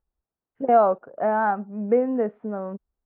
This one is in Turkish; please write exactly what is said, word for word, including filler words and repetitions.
Yok. Ee, benim de sınavım.